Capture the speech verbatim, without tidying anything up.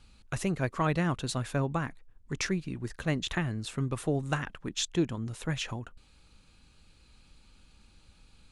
I think I cried out as I fell back, retreated with clenched hands from before that which stood on the threshold.